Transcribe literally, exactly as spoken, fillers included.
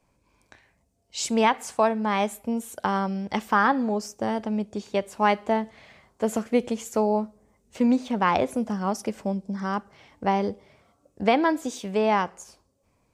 schmerzvoll meistens ähm, erfahren musste, damit ich jetzt heute das auch wirklich so für mich erweisend herausgefunden habe, weil wenn man sich wehrt,